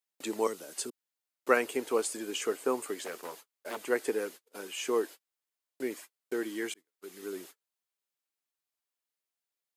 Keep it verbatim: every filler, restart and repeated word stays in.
do more of that. So Brian came to us to do the short film, for example. I directed a, a short maybe thirty years ago, but really